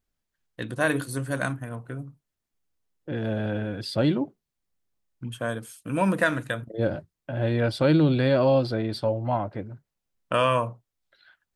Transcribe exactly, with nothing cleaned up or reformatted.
البتاع اللي بيخزنوا فيها القمح او كده. آه سايلو. مش عارف، المهم كمل كمل. هي هي سايلو اللي هي اه زي صومعة كده. اه